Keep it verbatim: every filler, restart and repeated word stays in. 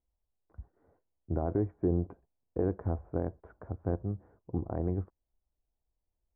Dadurch sind L-Cassette-Kassetten um einiges